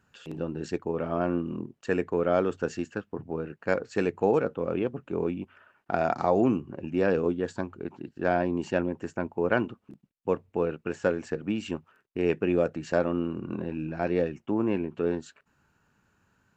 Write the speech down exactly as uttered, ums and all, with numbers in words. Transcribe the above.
y donde se cobraban, se le cobraba a los taxistas por poder, ca- se le cobra todavía porque hoy, a- aún el día de hoy ya están, eh, ya inicialmente están cobrando por poder prestar el servicio. Eh, privatizaron el área del túnel, entonces